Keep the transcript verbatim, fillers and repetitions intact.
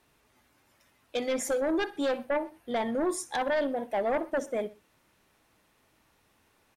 En el segundo tiempo, Lanús abre el marcador desde el